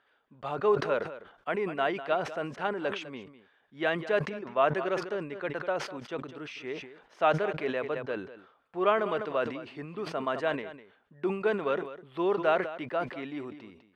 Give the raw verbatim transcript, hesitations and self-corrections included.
भागवथर आणि नायिका संतान लक्ष्मी यांच्यातील वादग्रस्त निकटता सूचक दृश्ये सादर केल्याबद्दल पुराणमतवादी हिंदू समाजाने डुंगनवर जोरदार टीका केली होती.